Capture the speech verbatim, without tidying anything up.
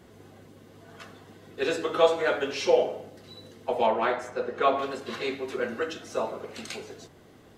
It is because we have been shorn of our rights that the government has been able to enrich itself at the people's expense.